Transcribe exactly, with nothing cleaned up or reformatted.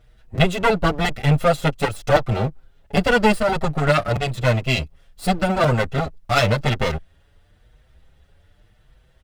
Digital public infrastructure stock ను ఇతర దేశాలకు కూడా అందించడానికి సిద్ధంగా ఉన్నట్లు ఆయన తెలిపారు.